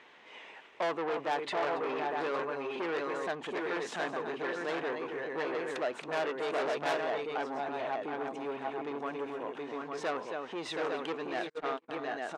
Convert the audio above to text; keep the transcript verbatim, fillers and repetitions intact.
All the way back to when we will, when we hear it sung for the first time, but we hear it later, where it's like, not a day goes by that I won't be happy with you and you'll be wonderful. So he's really given that song, given that